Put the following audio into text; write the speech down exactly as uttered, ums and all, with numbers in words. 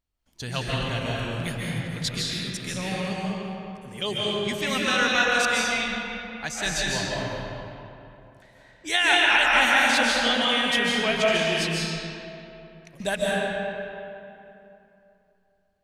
To help you. Yeah, let's get, let's get on in the oval. You feeling better about this game? I sense you are. Yeah, I, I have some unanswered questions that